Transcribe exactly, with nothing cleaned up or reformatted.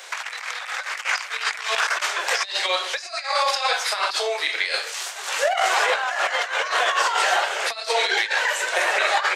Ist nicht gut. Wisst ihr, was ich auch oft habe? Phantom vibriert. Phantom vibriert.